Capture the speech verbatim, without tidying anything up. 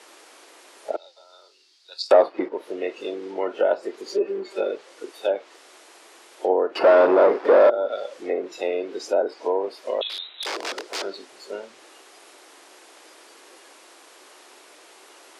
um, that stops people from making more drastic decisions that protect or try and like uh, maintain the status quo as far as are concerned.